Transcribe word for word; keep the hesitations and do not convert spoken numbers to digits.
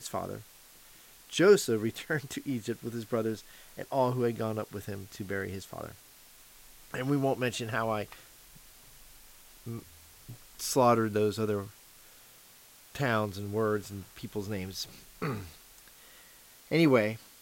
his father. Joseph returned to Egypt with his brothers and all who had gone up with him to bury his father. And we won't mention how I m- slaughtered those other towns and words and people's names. Anyway,